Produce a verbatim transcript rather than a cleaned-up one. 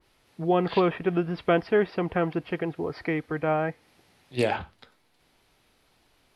one closer to the dispenser, sometimes the chickens will escape or die. Yeah.